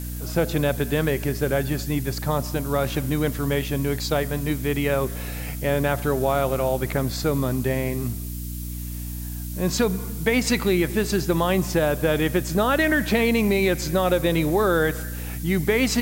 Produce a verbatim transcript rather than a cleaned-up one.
such an epidemic is that I just need this constant rush of new information, new excitement, new video, and after a while it all becomes so mundane. And so basically, if this is the mindset that if it's not entertaining me, it's not of any worth, you basically